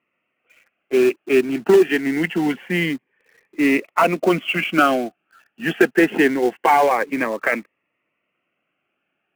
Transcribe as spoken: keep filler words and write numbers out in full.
e an implosion in which we will see a unconstitutional usurpation of power in our country.